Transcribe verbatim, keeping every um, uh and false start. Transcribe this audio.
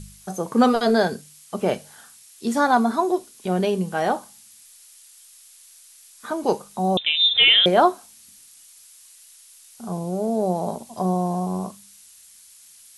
알았어. 그러면은, 오케이. 이 사람은 한국 연예인인가요? 한국, 어, 예요? 어, 어,